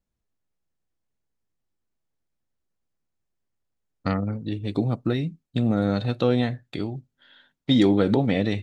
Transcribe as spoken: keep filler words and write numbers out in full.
À, vậy thì cũng hợp lý, nhưng mà theo tôi nha, kiểu ví dụ về bố mẹ đi,